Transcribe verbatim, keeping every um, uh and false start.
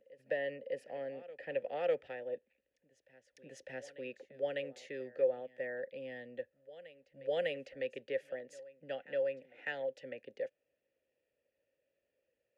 Ben is on kind of autopilot this past week, wanting to go out there and wanting to make a difference, not knowing how to make a difference.